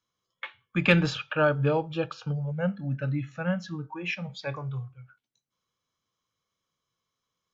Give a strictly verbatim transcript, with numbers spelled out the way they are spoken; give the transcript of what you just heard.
We can describe the object's movement with a differential equation of second order.